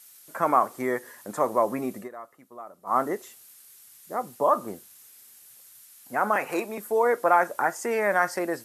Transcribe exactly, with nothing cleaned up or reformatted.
come out here and talk about we need to get our people out of bondage. Y'all bugging. Y'all might hate me for it, but I, I sit here and I say this